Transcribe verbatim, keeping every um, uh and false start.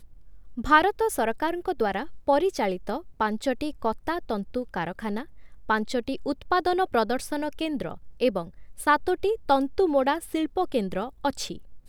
ଭାରତ ସରକାରଙ୍କ ଦ୍ୱାରା ପରିଚାଳିତ ପାଞ୍ଚଟି କତା ତନ୍ତୁ କାରଖାନା, ପାଞ୍ଚଟି ଉତ୍ପାଦନ ପ୍ରଦର୍ଶନ କେନ୍ଦ୍ର ଏବଂ ସାତୋଟି ତନ୍ତୁମୋଡ଼ା ଶିଳ୍ପକେନ୍ଦ୍ର ଅଛି ।